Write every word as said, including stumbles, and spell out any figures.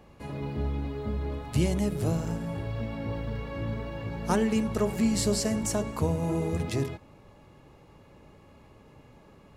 Viene e va, all'improvviso senza accorgerti.